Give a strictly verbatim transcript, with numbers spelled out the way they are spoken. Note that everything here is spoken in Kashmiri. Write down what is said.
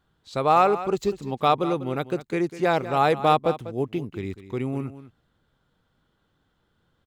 سوال پر٘ژھِتھ ، مُقابلہٕ مُنعقد کٔرِتھ یا رائے باپتھ ووٹنگ کٔرِتھ کٔرِہون